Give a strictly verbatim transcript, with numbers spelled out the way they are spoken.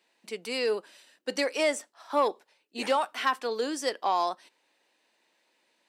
to do, but there is hope. You yeah. don't have to lose it all.